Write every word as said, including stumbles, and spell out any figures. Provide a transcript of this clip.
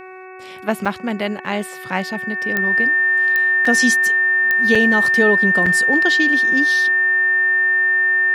Was macht man denn als freischaffende Theologin? Das ist je nach Theologin ganz unterschiedlich. Ich